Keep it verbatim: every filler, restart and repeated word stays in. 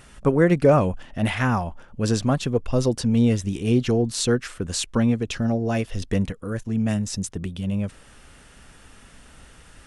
But where to go and how was as much of a puzzle to me as the age-old search for the spring of eternal life has been to earthly men since the beginning of